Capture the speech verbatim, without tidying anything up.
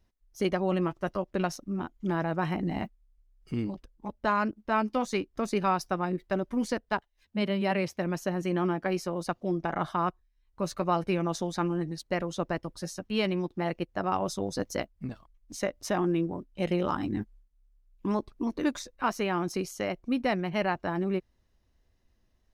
siitä huolimatta, että oppilasmäärä vähenee. Hmm. Mutta mut tämä on, tää on tosi, tosi haastava yhtälö. Plus, että meidän järjestelmässähän siinä on aika iso osa kuntarahaa, koska valtionosuus on esimerkiksi perusopetuksessa pieni, mutta merkittävä osuus, että se, no. se, se on niin kuin erilainen. Mutta mut yksi asia on siis se, että miten me herätään yli